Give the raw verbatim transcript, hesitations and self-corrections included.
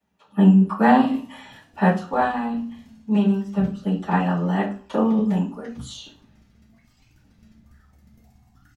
Lingue, patois, meaning simply dialectal language.